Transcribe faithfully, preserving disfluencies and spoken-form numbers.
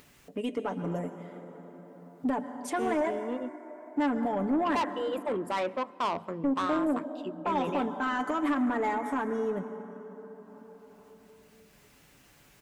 มีกิจบัตรหมดเลย แบบช่างเล็บแบบหมอนวดแบบนี้สนใจพวกต่อขนตาสักคิดต่อขนตาก็ทำมาแล้วค่ะมี